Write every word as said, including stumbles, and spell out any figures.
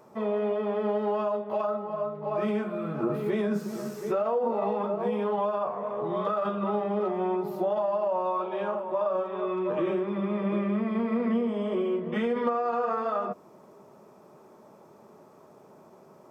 وقدر في السرد واعملوا صالحا إني بما